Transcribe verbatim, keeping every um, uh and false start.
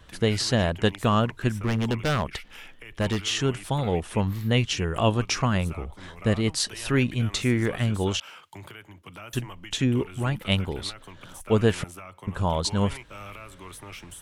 They said that God could bring it about, that it should follow from nature of a triangle, that its three interior angles to two right angles, or that cause no effect.